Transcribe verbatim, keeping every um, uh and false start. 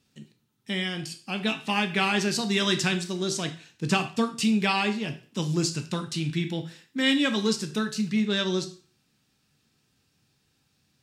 And I've got five guys. I saw the L A Times the list, like the top thirteen guys. Yeah, the list of thirteen people. Man, you have a list of thirteen people. You have a list.